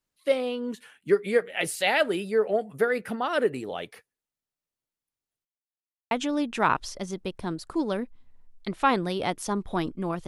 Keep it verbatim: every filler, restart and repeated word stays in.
things. You're, you're sadly, you're very commodity-like. Gradually drops as it becomes cooler, and finally, at some point north